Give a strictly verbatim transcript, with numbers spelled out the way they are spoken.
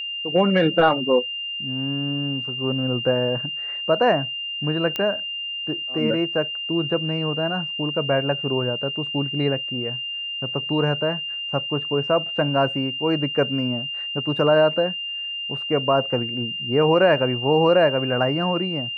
सुकून मिलता है हमको। हम्म सुकून मिलता है। पता है, मुझे लगता है ते, हाँ भाई। तेरे चक तू जब नहीं होता है ना, स्कूल का बैड लक शुरू हो जाता है। तू स्कूल के लिए लकी है। जब तक तू रहता है सब कुछ, कोई सब चंगासी, कोई दिक्कत नहीं है। जब तू चला जाता है उसके बाद कभी ये हो रहा है, कभी वो हो रहा है, कभी लड़ाइयाँ हो रही हैं।